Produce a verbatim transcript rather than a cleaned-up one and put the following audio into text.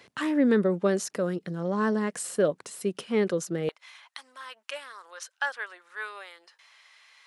I remember once going in a lilac silk to see candles made, and my gown was utterly ruined.